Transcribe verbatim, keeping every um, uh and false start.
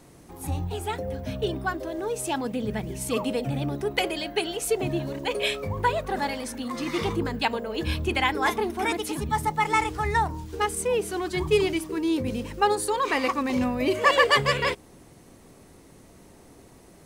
Sì, esatto, in quanto noi siamo delle vanisse e diventeremo tutte delle bellissime diurne. Vai a trovare le sfingi, di che ti mandiamo noi, ti daranno altre informazioni. Credi che si possa parlare con loro? Ma sì, sono gentili e disponibili, ma non sono belle come noi.